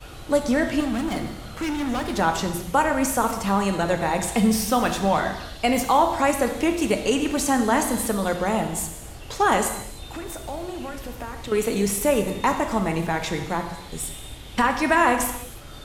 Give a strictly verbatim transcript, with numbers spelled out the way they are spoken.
Like European linen, premium luggage options, buttery soft Italian leather bags, and so much more. And is all priced at fifty to eighty percent less than similar brands. Plus, Quince only works with factories that use safe and ethical manufacturing practices. Pack your bags